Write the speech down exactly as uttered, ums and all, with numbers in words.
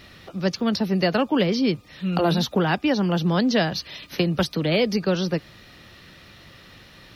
Vaig començar fent teatre al col·legi, mm. a les escolàpies, amb les monges, fent pastorets i coses de...